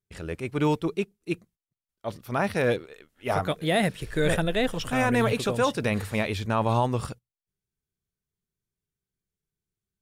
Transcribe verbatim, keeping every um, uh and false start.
eigenlijk. Ik bedoel, toen ik... ik als, van eigen... Ja, Vaka- jij hebt je keurig nee, aan de regels gehouden. Ja, nee, maar ik zat wel te denken van, ja, is het nou wel handig...